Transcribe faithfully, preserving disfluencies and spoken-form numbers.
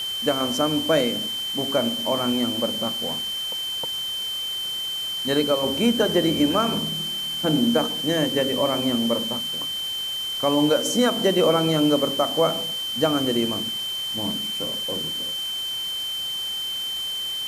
jangan sampai bukan orang yang bertakwa. Jadi kalau kita jadi imam, hendaknya jadi orang yang bertakwa. Kalau enggak siap jadi orang yang enggak bertakwa, jangan jadi imam. Masya Allah.